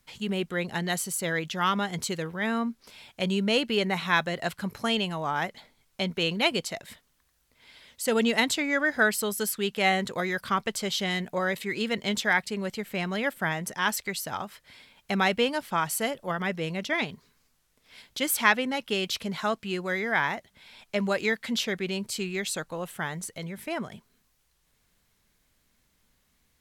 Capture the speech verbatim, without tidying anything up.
You may bring unnecessary drama into the room, and you may be in the habit of complaining a lot and being negative. So when you enter your rehearsals this weekend or your competition, or if you're even interacting with your family or friends, ask yourself, am I being a faucet or am I being a drain? Just having that gauge can help you where you're at and what you're contributing to your circle of friends and your family.